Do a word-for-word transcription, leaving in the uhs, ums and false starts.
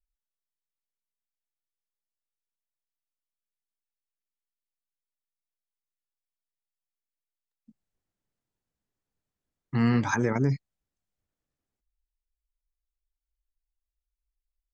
Mm, vale, vale.